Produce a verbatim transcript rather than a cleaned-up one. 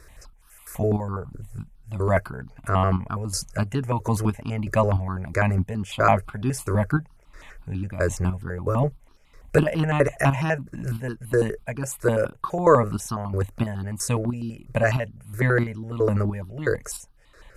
for the record. Um, I was I did vocals with Andy Gullahorn, a guy named Ben Shive produced the record, who you guys know very well. But and I I had the the I guess the core of the song with Ben, and so we but I had very little in the way of lyrics.